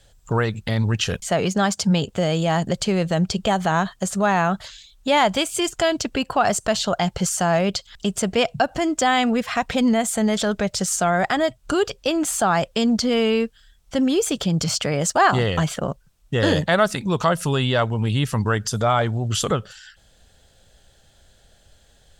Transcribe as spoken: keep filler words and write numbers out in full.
Greg and Richard. So it was nice to meet the uh, the two of them together as well. Yeah, this is going to be quite a special episode. It's a bit up and down with happiness and a little bit of sorrow, and a good insight into the music industry as well, yeah. I thought. Yeah, mm. and I think, look, hopefully uh, when we hear from Greg today, we'll sort of